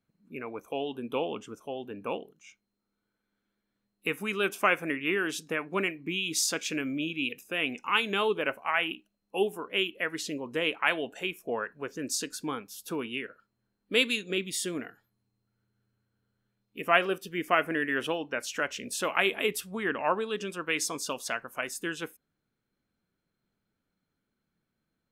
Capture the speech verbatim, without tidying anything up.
you know, withhold, indulge, withhold, indulge. If we lived five hundred years, that wouldn't be such an immediate thing. I know that if I overate every single day, I will pay for it within six months to a year. Maybe, maybe sooner. If I live to be five hundred years old, that's stretching. So I, it's weird. Our religions are based on self-sacrifice. There's a...